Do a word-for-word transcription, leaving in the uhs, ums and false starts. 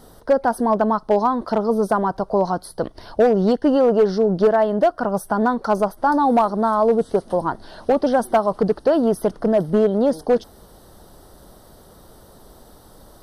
тасымалдамақ болған қырғыз азаматы қолға түсті. Ол екі келіге жуық героинді Қырғызстаннан Қазақстан аумағына алып өтпек болған. отыз жастағы күдікті есірткіні беліне скотч